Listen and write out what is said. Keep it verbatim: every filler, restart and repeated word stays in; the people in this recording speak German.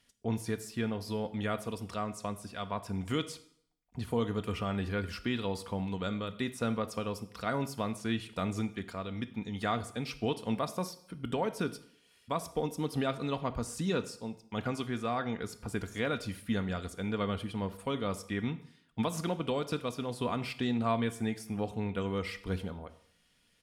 uns jetzt hier noch so im Jahr zwanzig dreiundzwanzig erwarten wird. Die Folge wird wahrscheinlich relativ spät rauskommen, November, Dezember zwanzig dreiundzwanzig. Dann sind wir gerade mitten im Jahresendspurt. Und was das bedeutet, was bei uns immer zum Jahresende nochmal passiert, und man kann so viel sagen, es passiert relativ viel am Jahresende, weil wir natürlich nochmal Vollgas geben. Und was es genau bedeutet, was wir noch so anstehen haben jetzt in den nächsten Wochen, darüber sprechen wir mal heute.